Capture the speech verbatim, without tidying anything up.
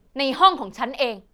ในห้องของฉันเอง